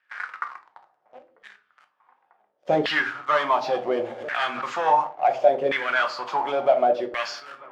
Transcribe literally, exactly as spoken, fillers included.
Thank you very much, Edwin. Um, before I thank anyone else, I'll talk a little about Magic Bus.